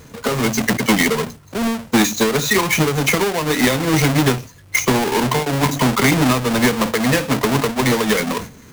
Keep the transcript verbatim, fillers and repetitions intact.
оказывается, капитулировать. То есть Россия очень разочарована, и они уже видят, что руководство Украины надо, наверное, поменять на кого-то более лояльного.